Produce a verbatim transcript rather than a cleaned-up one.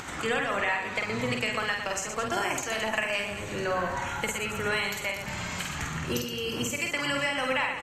y lo logra, y también tiene que ver con la actuación, con todo esto de las redes, lo, de ser influencer, y, y sé que también lo voy a lograr.